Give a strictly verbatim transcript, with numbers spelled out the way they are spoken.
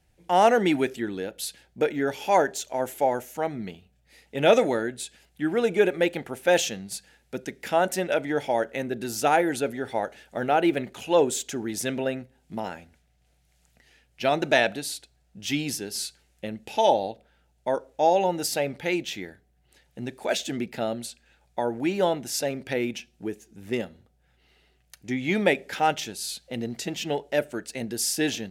honor me with your lips, but your hearts are far from me. In other words, you're really good at making professions, but the content of your heart and the desires of your heart are not even close to resembling mine. John the Baptist, Jesus, and Paul are all on the same page here. And the question becomes, are we on the same page with them? Do you make conscious and intentional efforts and decisions